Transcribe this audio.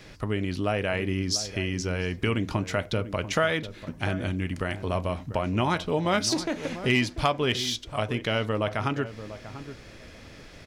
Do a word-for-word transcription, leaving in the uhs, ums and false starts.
probably in his late eighties. He's a building contractor by trade and a nudie brand lover by night almost. He's published, I think, over like a hundred